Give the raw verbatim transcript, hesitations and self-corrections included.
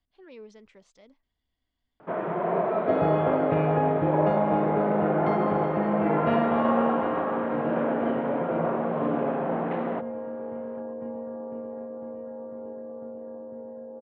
Henry was interested.